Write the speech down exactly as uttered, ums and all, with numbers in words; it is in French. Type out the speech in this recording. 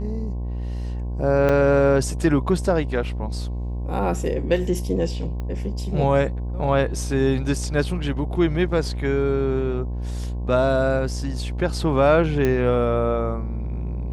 Euh, c'était le Costa Rica, je pense. Ah, c'est une belle destination, effectivement. Ouais, ouais, c'est une destination que j'ai beaucoup aimée parce que bah c'est super sauvage et euh,